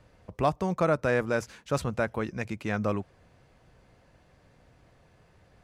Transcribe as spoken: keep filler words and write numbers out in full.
A Platon Karataev lesz, és azt mondták, hogy nekik ilyen daluk